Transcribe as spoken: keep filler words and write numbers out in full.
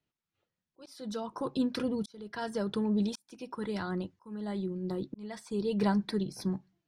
Questo gioco introduce le case automobilistiche coreane, come la Hyundai, nella serie Gran Turismo.